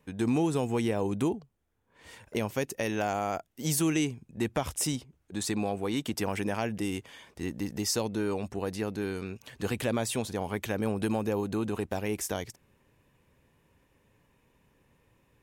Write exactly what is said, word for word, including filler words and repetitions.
de mots envoyés à Odo. Et en fait, elle a isolé des parties de ces mots envoyés qui étaient en général des, des, des, des sortes de, on pourrait dire, de, de réclamations. C'est-à-dire on réclamait, on demandait à Odo de réparer, et cetera et cetera